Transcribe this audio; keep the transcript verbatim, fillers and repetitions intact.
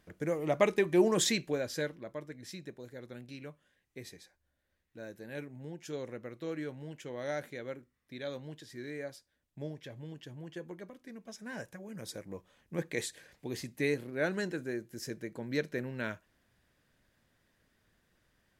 Pero la parte que uno sí puede hacer, la parte que sí te puedes quedar tranquilo, es esa. La de tener mucho repertorio, mucho bagaje, haber tirado muchas ideas, muchas, muchas, muchas, porque aparte no pasa nada, está bueno hacerlo. No es que es, porque si te realmente te, te, se te convierte en una